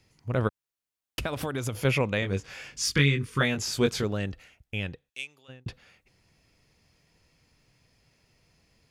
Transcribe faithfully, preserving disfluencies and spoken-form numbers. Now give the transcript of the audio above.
whatever California's official name is, Spain, France, Switzerland, and England.